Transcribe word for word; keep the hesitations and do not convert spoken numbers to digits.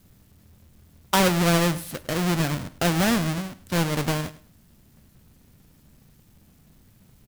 I was, you know, alone for a little bit.